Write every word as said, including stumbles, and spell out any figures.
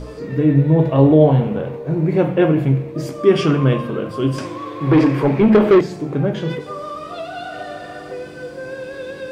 They're not alone in that. And we have everything especially made for that. So it's basically from interface to connections.